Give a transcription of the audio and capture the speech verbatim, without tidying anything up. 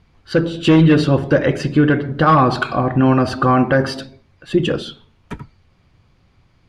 Such changes of the executed task are known as context switches.